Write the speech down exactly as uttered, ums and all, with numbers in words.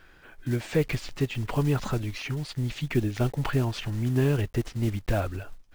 Le fait que c'était une première traduction signifie que des incompréhensions mineures étaient inévitables.